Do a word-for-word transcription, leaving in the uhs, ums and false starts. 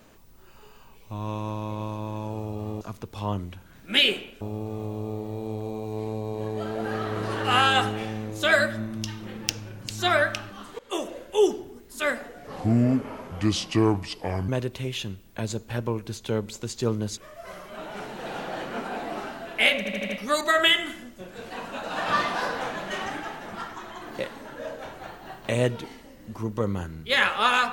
Oh, of the pond. Me? Oh. Uh, sir? Sir? Ooh, ooh, sir. Who disturbs our meditation as a pebble disturbs the stillness? Ed Gruberman? Ed Gruberman. Yeah, uh...